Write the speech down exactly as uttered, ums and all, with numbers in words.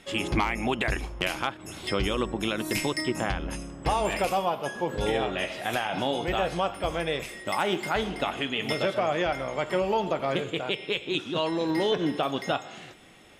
Siis mein Mutter. Jaha, se on joulupukilla nyt putki päällä. Hauska tavata pukkia. Kuule, älä muuta. Mitäs matka meni? No aika, aika hyvin. No sepä on hienoa, vaikka ei ollut luntakaan yhtään. Ei ollut lunta, mutta